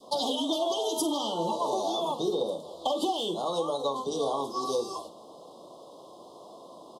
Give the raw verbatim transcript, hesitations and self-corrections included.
Hey, you gonna make it tomorrow? Yeah, I'm gonna be there. Okay. Not only am I gonna be there, I'm gonna be there